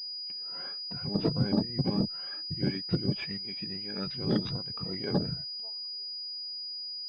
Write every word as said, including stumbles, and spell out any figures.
در مصاحبه‌ای با یوری گلوچین، یکی دیگر از جاسوسان کاگبه